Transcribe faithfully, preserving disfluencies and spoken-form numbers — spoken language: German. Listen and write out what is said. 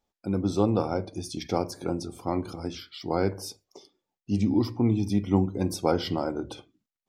Eine Besonderheit ist die Staatsgrenze Frankreich-Schweiz, die die ursprüngliche Siedlung entzweischneidet.